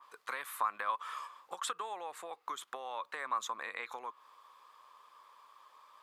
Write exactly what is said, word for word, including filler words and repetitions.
träffande. Och också då låg fokus på teman som ekologi